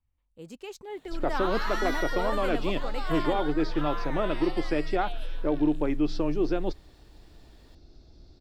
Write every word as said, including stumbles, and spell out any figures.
Antes da classificação, vamos dar uma olhadinha nos jogos desse final de semana. Grupo sete A é o grupo aí do São José. No...